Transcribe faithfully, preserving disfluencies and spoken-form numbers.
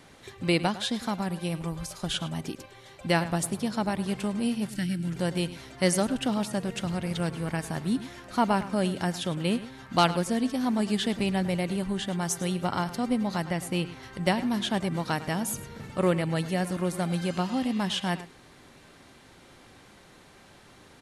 به بخش خبری امروز خوش آمدید. در بسته خبری جمعه هفدهم مرداد هزار و چهارصد و چهار رادیو رضوی خبرهایی از جمله برگزاری همایش بین المللی هوش مصنوعی و اعتاب مقدسه در مشهد مقدس، رونمایی از روزنامه بهار مشهد